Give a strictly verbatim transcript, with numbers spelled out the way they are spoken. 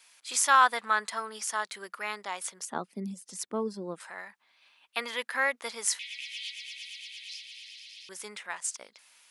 She saw that Montoni sought to aggrandize himself in his disposal of her, and it occurred that his was interested.